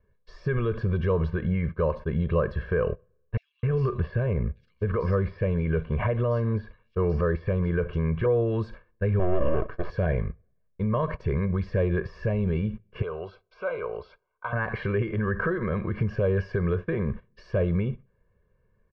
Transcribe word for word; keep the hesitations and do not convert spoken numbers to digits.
similar to the jobs that you've got that you'd like to fill, they all look the same. They've got very samey looking headlines, they're all very samey looking roles, they all look the same. In marketing, we say that samey kills sales. And actually, in recruitment, we can say a similar thing. Samey